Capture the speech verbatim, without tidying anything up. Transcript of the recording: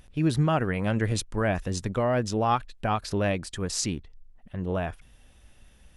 he was muttering under his breath as the guards locked Doc's legs to a seat and left.